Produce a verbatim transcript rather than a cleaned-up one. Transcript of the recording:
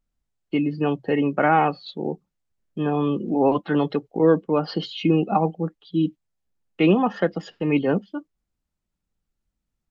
eles não terem braço, não, o outro não ter o corpo. Eu assisti um- algo que tem uma certa semelhança,